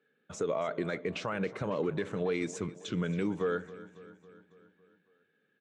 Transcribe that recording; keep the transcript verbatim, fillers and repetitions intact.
of art, and like, and trying to come up with different ways to, to maneuver